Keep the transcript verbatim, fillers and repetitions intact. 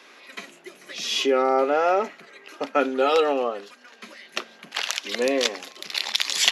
Shauna. Another one. Man.